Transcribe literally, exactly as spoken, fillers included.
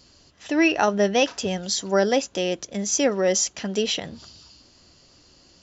Three of the victims were listed in serious condition.